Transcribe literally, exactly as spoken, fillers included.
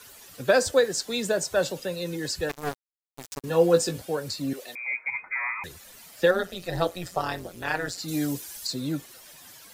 The best way to squeeze that special thing into your schedule is to know what's important to you. And therapy can help you find what matters to you so you